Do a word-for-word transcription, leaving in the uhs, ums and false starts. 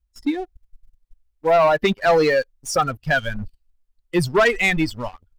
Yeah. Well, I think Elliot, son of Kevin, is right and he's wrong.